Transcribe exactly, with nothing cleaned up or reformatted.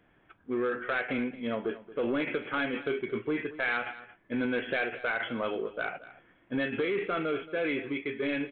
we were tracking, you know, the, the length of time it took to complete the task, and then their satisfaction level with that. And then based on those studies, we could then